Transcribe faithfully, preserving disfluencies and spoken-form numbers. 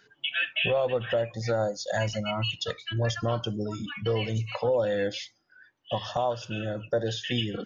Robert practised as an architect, most notably building Cowes, a house near Petersfield.